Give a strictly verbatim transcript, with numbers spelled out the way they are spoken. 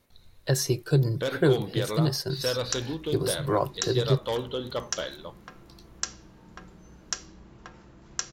As he couldn't per prove his innocence, s'era seduto he was brought to the... e si era tolto il cappello.